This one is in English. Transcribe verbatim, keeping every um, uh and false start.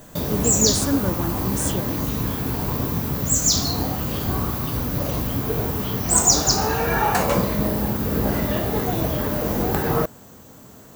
We'll give you a similar one from the ceiling.